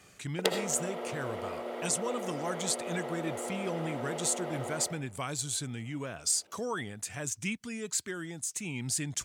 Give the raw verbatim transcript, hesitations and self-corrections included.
communities they care about. As one of the largest integrated fee-only registered investment advisors in the U S, Corient has deeply experienced teams in